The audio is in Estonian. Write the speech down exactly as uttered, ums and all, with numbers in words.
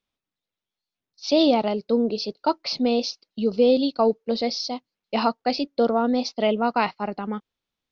Seejärel tungisid kaks meest juveelikauplusesse ja hakkasid turvameest relvaga ähvardama.